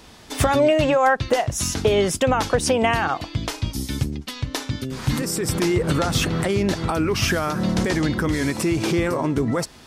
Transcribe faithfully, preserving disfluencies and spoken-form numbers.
From New York, this is Democracy Now! This is the Ras Ain Alusha Bedouin community here on the west